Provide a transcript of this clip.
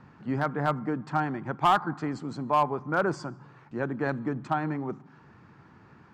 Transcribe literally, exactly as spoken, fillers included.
You have to have good timing. Hippocrates was involved with medicine. You had to have good timing with